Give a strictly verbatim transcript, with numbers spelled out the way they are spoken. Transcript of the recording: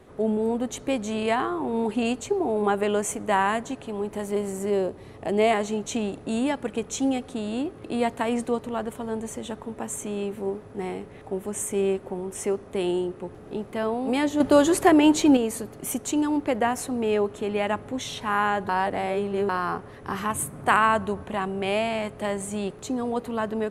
O mundo te pedia um ritmo, uma velocidade que muitas vezes, né, a gente ia porque tinha que ir, e a Thaís do outro lado falando: seja compassivo, né, com você, com o seu tempo. Então me ajudou justamente nisso. Se tinha um pedaço meu que ele era puxado, ele era arrastado para metas, e tinha um outro lado meu